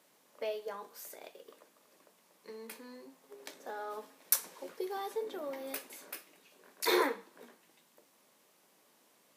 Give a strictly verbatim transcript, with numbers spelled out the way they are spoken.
Beyonce. Mm-hmm. So, hope you guys enjoy it.